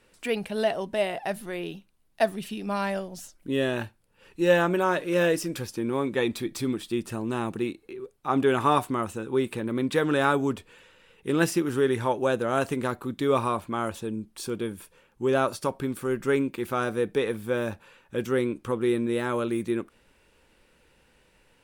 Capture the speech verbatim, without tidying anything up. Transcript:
drink a little bit every every few miles. Yeah. Yeah, I mean, I yeah, it's interesting. I won't get into it too much detail now, but he, I'm doing a half marathon at the weekend. I mean, generally I would, unless it was really hot weather, I think I could do a half marathon sort of without stopping for a drink. If I have a bit of uh, a drink, probably in the hour leading up.